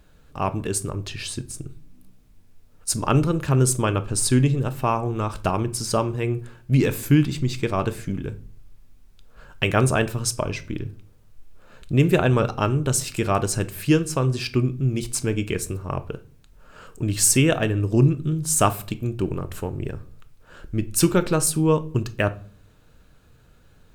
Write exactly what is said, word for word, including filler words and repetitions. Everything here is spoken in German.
Abendessen am Tisch sitzen. Zum anderen kann es meiner persönlichen Erfahrung nach damit zusammenhängen, wie erfüllt ich mich gerade fühle. Ein ganz einfaches Beispiel. Nehmen wir einmal an, dass ich gerade seit vierundzwanzig Stunden nichts mehr gegessen habe und ich sehe einen runden, saftigen Donut vor mir mit Zuckerglasur und Erdbeeren